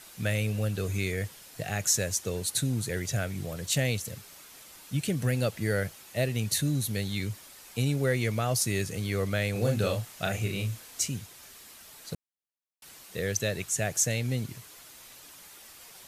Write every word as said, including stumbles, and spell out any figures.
main window here to access those tools every time you want to change them. You can bring up your editing tools menu anywhere your mouse is in your main window, window by hitting T. So there's that exact same menu.